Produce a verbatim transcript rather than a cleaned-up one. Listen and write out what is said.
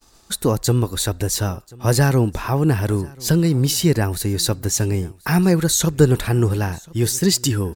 कस्तो अचम्मको शब्द छ। हजारौं भावनाहरू सँगै मिसिएर आउँछ यो शब्दसँगै। आमा एउटा शब्द नठान्नुहोला, यो सृष्टि हो।